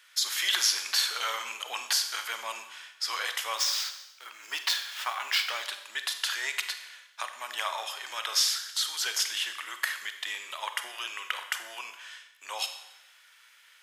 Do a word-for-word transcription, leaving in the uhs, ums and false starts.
so viele sind. Und wenn man so etwas mitveranstaltet, mitträgt, hat man ja auch immer das zusätzliche Glück, mit den Autorinnen und Autoren noch